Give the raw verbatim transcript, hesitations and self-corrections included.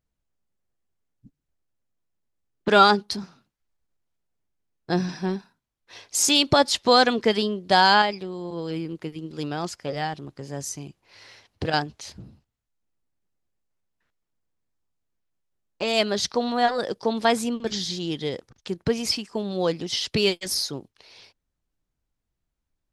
Pronto. Aham. Sim, podes pôr um bocadinho de alho e um bocadinho de limão, se calhar, uma coisa assim. Pronto. É, mas como ela, como vais imergir, porque depois isso fica um molho espesso.